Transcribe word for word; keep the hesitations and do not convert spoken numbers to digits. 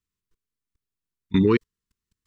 Muy